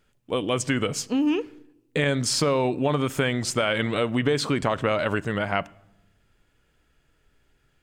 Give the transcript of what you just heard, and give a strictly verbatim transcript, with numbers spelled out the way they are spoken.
let's do this. Mm-hmm. And so one of the things that, and we basically talked about everything that happened.